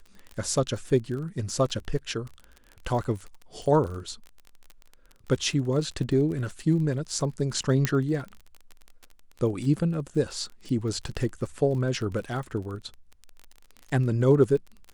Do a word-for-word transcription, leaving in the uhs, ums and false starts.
as such a figure in such a picture, talk of horrors. But she was to do in a few minutes something stranger yet, though even of this he was to take the full measure but afterwards, and the note of it